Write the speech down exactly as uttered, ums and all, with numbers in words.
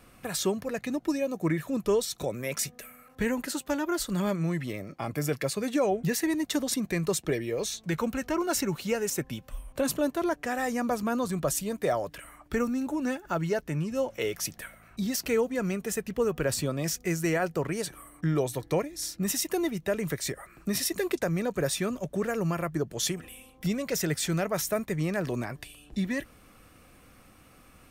razón por la que no pudieran ocurrir juntos con éxito. Pero aunque sus palabras sonaban muy bien, antes del caso de Joe, ya se habían hecho dos intentos previos de completar una cirugía de este tipo, trasplantar la cara y ambas manos de un paciente a otro, pero ninguna había tenido éxito. Y es que obviamente este tipo de operaciones es de alto riesgo. Los doctores necesitan evitar la infección, necesitan que también la operación ocurra lo más rápido posible, tienen que seleccionar bastante bien al donante y ver